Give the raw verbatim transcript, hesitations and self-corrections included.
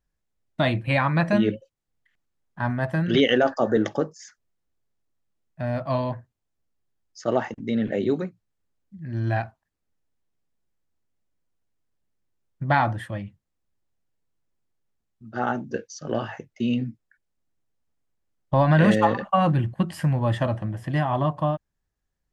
طيب هي عامة. ي- عامة. ليه علاقة بالقدس؟ اه آه، صلاح الدين الأيوبي؟ لا، بعد شوية. بعد صلاح الدين. هو ملوش آه علاقة بالقدس مباشرة، بس ليه علاقة